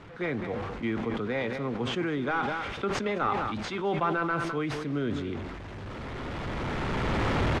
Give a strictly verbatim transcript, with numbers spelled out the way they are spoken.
ひゃくえんということで、そのご種類が、ひとつめがいちごバナナソイスムージー。